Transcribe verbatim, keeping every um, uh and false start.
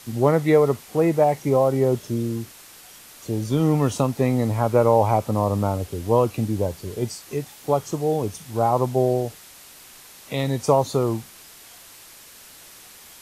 You want to be able to play back the audio to to Zoom or something and have that all happen automatically. Well, it can do that too. It's it's flexible, it's routable, and it's also